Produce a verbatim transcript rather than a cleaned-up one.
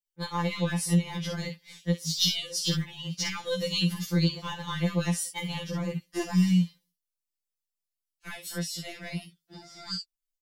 iOS and Android. That's Gin's Journey. Download the game for free on iOS and Android. Goodbye. Alright, first today, right? Mm-hmm.